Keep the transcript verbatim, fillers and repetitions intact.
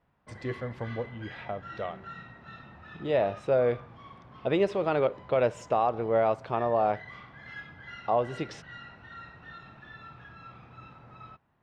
Different from what you have done? Yeah, so I think that's what kind of got, got us started, where I was kind of like, I was just ex